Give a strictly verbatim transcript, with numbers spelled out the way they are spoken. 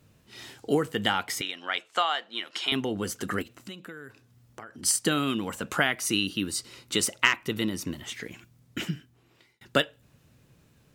orthodoxy and right thought. You know, Campbell was the great thinker. Barton Stone, orthopraxy. He was just active in his ministry. But